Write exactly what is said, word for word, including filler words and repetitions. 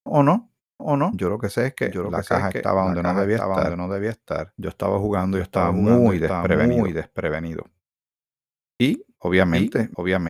¿O no? ¿O no? Yo lo que sé es que yo lo la que caja estaba donde no debía estar, donde no debía estar. Yo estaba jugando y estaba muy desprevenido, muy desprevenido. Y obviamente, y, obviamente